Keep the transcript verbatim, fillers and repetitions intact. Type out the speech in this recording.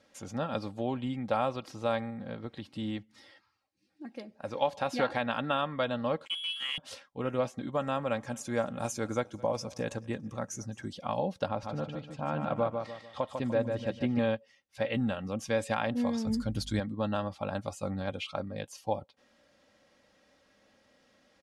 Ne? Also wo liegen da sozusagen äh, wirklich die, okay. Also oft hast ja. du ja keine Annahmen bei der Neugründung oder du hast eine Übernahme, dann kannst du ja, hast du ja gesagt, du baust auf der etablierten Praxis natürlich auf, da hast, hast du natürlich Zahlen, aber, aber trotzdem werden sich ja Dinge verändern, sonst wäre es ja einfach, mhm. sonst könntest du ja im Übernahmefall einfach sagen, naja, das schreiben wir jetzt fort.